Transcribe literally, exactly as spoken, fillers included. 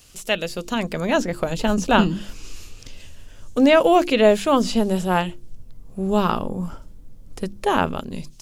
Istället så tankar man ganska skön känsla. Mm. Och när jag åker därifrån så kände jag så här, wow, det där var nytt.